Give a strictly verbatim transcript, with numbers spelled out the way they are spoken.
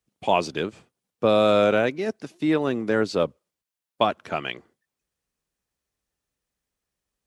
positive, but I get the feeling there's a but coming.